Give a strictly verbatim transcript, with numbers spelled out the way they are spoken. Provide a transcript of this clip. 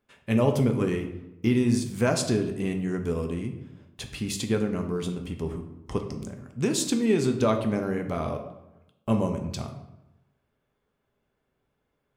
And ultimately, it is vested in your ability to piece together numbers and the people who put them there. This, to me, is a documentary about a moment in time.